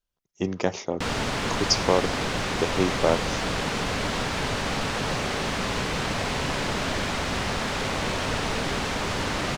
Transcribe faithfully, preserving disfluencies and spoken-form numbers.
Ungellog, Chwitffordd, Deheubarth.